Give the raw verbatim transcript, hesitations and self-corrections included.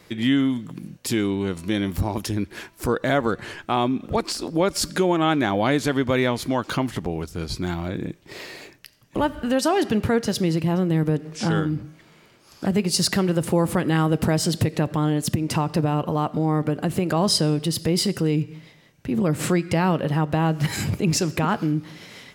You two have been involved in forever. Um, what's what's going on now? Why is everybody else more comfortable with this now? Well, there's always been protest music, hasn't there? But sure. um, I think it's just come to the forefront now. The press has picked up on it. It's being talked about a lot more. But I think also just basically people are freaked out at how bad things have gotten.